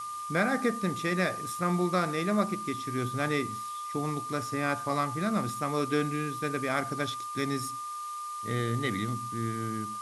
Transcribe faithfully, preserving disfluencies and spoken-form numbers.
Merak ettim şeyle İstanbul'da neyle vakit geçiriyorsun? Hani çoğunlukla seyahat falan filan ama İstanbul'a döndüğünüzde de bir arkadaş kitleniz e, ne bileyim